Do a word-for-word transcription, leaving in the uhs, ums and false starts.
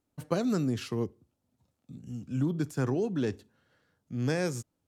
Впевнений, що люди це роблять не з